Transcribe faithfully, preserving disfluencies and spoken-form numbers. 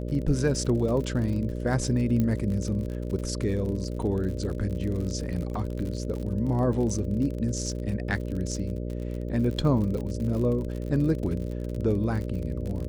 He possessed a well-trained, fascinating mechanism with scales, chords, arpeggios, and octaves that were marvels of neatness and accuracy, and a tone that was mellow and liquid, though lacking in warmth.